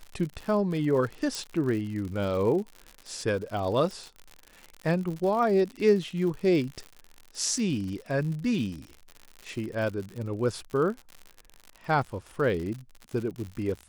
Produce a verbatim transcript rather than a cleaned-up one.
to tell me your history, you know," said Alice, "and why it is you hate C and D," she added in a whisper, half afraid that it would be a